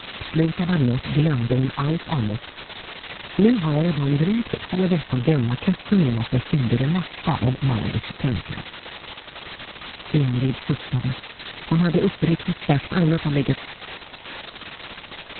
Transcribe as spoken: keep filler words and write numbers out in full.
Sluta annars, glömde hon allt annat. Nu har han drygt två veckor denna katten att det det mesta av Marits tänkare. Ingrid suckade. Hon hade uppriktigt sagt annat att lägga